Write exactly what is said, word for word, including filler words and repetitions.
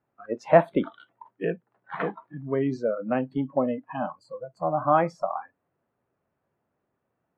Uh, it's hefty. It, it, it weighs uh, nineteen point eight pounds, so that's on the high side.